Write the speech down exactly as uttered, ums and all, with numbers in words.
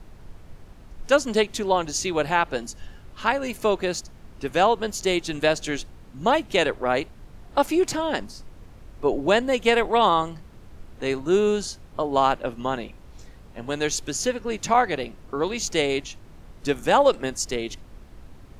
Doesn't take too long to see what happens. Highly focused, development stage investors might get it right a few times, but when they get it wrong, they lose a lot of money. And when they're specifically targeting early stage, development stage